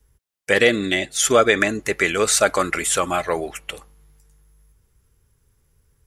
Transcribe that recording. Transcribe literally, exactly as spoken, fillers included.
Perenne, suavemente pelosa con rizoma robusto.